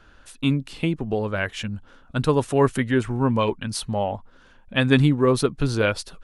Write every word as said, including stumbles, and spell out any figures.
incapable of action until the four figures were remote and small, and then he rose up possessed